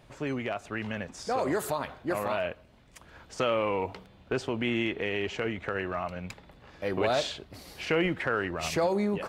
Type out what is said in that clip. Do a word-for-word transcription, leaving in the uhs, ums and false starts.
Hopefully we got three minutes. No, so. You're fine. You're All fine. All right. So this will be a shoyu curry ramen. A what? Shoyu curry ramen. Shoyu yeah.